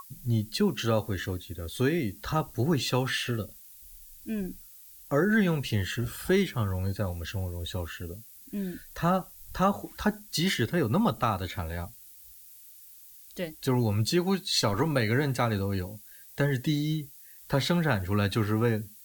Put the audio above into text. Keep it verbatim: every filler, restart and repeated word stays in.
你就知道会收集的，所以它不会消失的。嗯，而日用品是非常容易在我们生活中消失的。嗯，它它它即使它有那么大的产量，对，就是我们几乎小时候每个人家里都有，但是第一，它生产出来就是为